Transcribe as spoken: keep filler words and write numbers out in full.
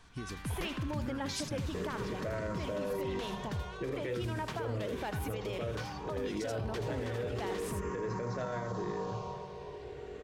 Street Mood nasce per chi cambia, per chi sperimenta, per chi non ha paura di farsi vedere. Ogni giorno un mondo diverso.